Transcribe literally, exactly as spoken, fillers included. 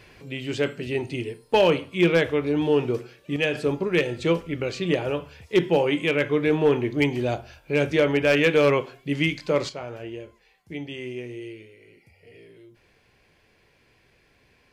di Giuseppe Gentile, poi il record del mondo di Nelson Prudenzio, il brasiliano, e poi il record del mondo, quindi la relativa medaglia d'oro di Viktor Sanayev. Quindi eh,